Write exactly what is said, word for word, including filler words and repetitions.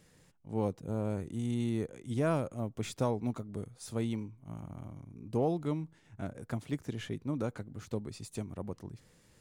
Вот. И я посчитал, ну, как бы своим долгом конфликт решить, ну, да, как бы, чтобы система работала.